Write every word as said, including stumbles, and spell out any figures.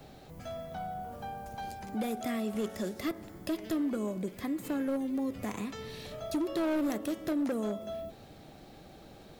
Đề tài việc thử thách các tông đồ được Thánh Phaolô mô tả: chúng tôi là các tông đồ